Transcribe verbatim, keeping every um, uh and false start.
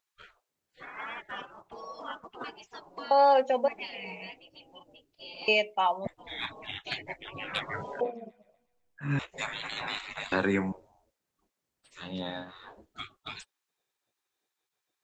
Aku tuh aku tuh lagi sebel, coba deh dihibur dikit kamu tuh. Dari saya